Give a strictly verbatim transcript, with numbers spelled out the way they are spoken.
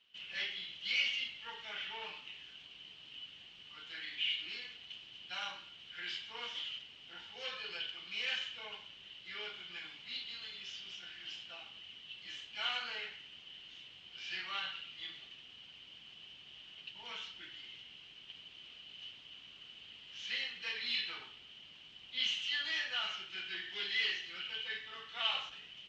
эти десять прокаженных, которые шли, там Христос проходил это место, и вот они увидели Иисуса Христа и стали взывать к Нему. Господи, Сын Давидов, исцели нас от этой болезни, от этой проказы.